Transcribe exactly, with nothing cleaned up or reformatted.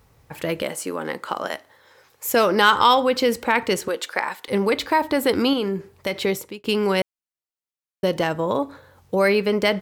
I guess you want to call it. So not all witches practice witchcraft. And witchcraft doesn't mean that you're speaking with the devil or even dead